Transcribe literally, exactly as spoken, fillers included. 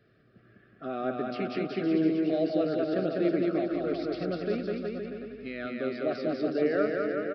Uh, I've been teaching through Paul's letter to Timothy, we call First Timothy, and those lessons are there.